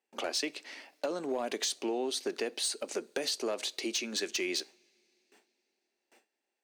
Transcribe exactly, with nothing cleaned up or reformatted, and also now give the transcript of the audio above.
Classic, Ellen White explores the depths of the best-loved teachings of Jesus.